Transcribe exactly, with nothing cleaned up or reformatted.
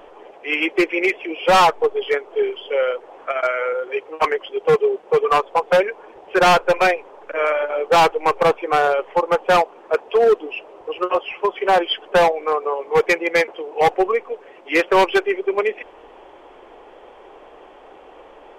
e, e teve início já com os agentes uh, uh, económicos de todo, todo o nosso concelho. Será também uh, dado uma próxima formação a todos os nossos funcionários que estão no, no, no atendimento ao público, e este é o objetivo do município.